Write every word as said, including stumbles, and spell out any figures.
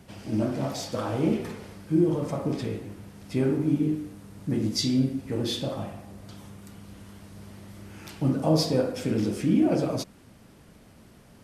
Und dann gab es drei höhere Fakultäten: Theologie, Medizin, Juristerei. Und aus der Philosophie, also aus